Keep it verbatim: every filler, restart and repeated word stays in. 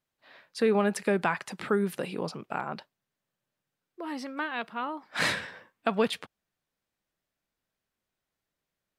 So he wanted to go back to prove that he wasn't bad. Why does it matter, pal? At which point?